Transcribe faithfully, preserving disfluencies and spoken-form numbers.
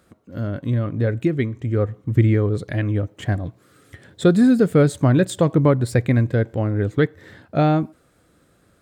uh, you know, they're giving to your videos and your channel. So this is the first point. Let's talk about the second and third point real quick. Uh,